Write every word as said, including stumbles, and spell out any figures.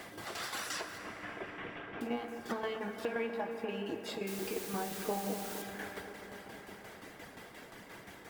Yes, I'm very happy to give my full